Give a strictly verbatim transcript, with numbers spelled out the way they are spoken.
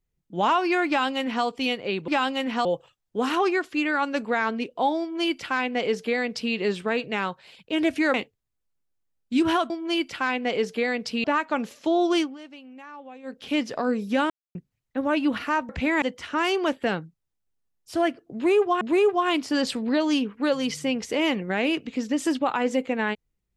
while you're young and healthy and able, young and healthy, while your feet are on the ground. The only time that is guaranteed is right now. And if you're, you have the only time that is guaranteed back on fully living now while your kids are young and while you have a parent, the time with them. So like rewind, rewind so this really, really sinks in, right? Because this is what Isaac and I